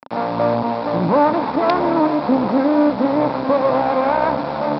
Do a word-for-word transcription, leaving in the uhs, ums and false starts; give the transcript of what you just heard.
I wanna tell you we can do this forever.